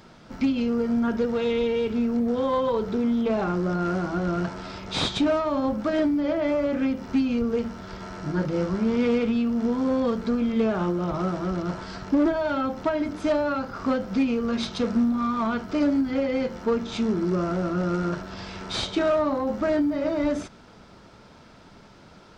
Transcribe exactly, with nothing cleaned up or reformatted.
Піли на двері воду ляла, щоби не рипіли, на двері воду ляла, на пальцях ходила, щоб мати не почула, щоби не